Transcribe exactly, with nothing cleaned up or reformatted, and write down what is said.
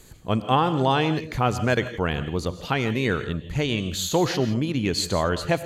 An online cosmetic brand was a pioneer in paying social media stars hefty